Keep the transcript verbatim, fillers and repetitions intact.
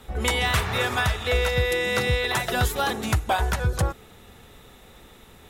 Me I dey my lane, I just want the back.